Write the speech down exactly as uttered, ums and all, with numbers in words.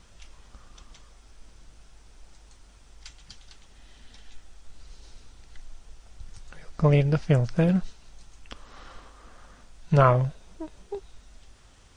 We'll clear the filter. Now